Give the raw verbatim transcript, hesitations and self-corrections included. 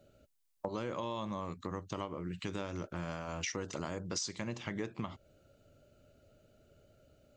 والله اه انا جربت العب قبل كده آه، شويه العاب، بس كانت حاجات